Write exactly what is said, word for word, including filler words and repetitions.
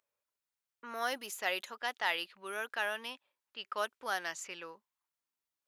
মই বিচাৰি থকা তাৰিখবোৰৰ কাৰণে টিকট পোৱা নাছিলোঁ।